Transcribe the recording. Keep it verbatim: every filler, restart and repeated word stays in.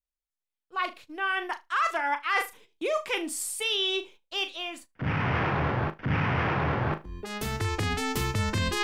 like none other. As you can see, it is